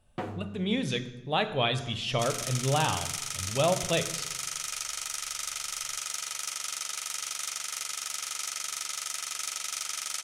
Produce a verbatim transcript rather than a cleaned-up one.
Let the music likewise be sharp and loud and well placed.